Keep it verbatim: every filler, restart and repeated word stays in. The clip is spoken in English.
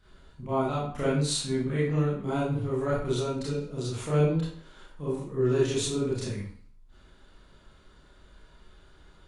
by that prince whom ignorant men have represented as a friend of religious liberty.